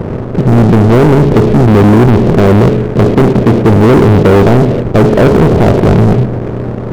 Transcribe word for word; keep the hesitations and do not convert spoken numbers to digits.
Sowohl nicht verschiedene Lebensräume, das findet sich sowohl in Wäldern als auch in Parkländern.